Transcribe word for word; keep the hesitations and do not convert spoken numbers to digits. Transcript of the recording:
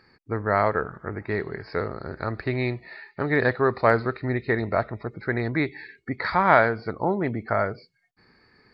the router or the gateway. So I'm pinging, I'm getting echo replies, we're communicating back and forth between A and B because, and only because,